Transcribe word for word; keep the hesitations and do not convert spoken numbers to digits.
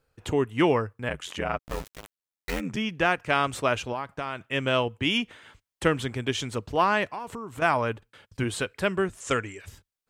toward your next job. Indeed.com slash locked on MLB. Terms and conditions apply. Offer valid through September thirtieth.